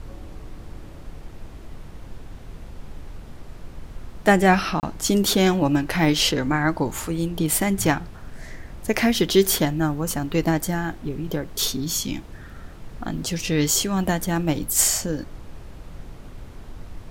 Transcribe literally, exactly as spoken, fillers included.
大家好，今天我们开始马尔谷福音第三讲。在开始之前呢，我想对大家有一点提醒，嗯，就是希望大家每次